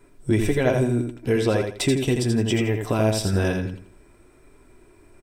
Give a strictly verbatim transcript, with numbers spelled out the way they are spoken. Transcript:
we figured out who, there's like two kids in the junior class, and then